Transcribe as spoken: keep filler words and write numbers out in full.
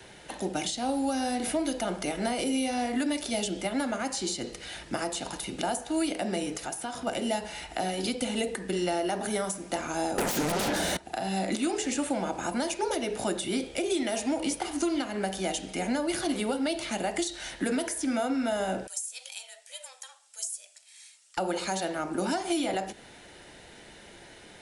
برشا والفون دو تام تاعنا لو ماكياج نتاعنا ما عادش يشد ما عادش يقعد في بلاصتو يا اما يتفسخ والا يتهلك باللابغيانس نتاع اليوم باش نشوفوا مع بعضنا شنو هما لي برودوي اللي نجموا يستحفظوا لنا على الماكياج نتاعنا ويخليوه ما يتحركش لو ماكسيموم بوسيبل اي لو بلو لونتون بوسيبل. اول حاجه نعملوها هي